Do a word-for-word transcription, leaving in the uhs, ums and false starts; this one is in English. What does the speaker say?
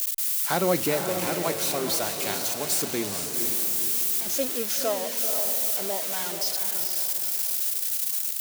How do I get there? How do I close that gap? What's the beeline? I think you've thought a lot round